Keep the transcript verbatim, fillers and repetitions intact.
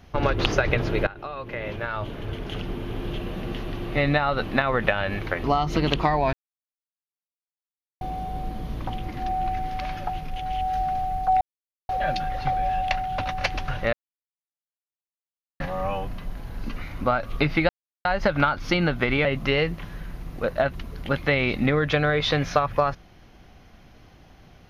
how much seconds we got. Oh, okay, now. And now that now we're done. Last look at the car wash. Yeah, not too bad. Yeah. World. But if you guys have not seen the video I did with uh, with a newer generation soft gloss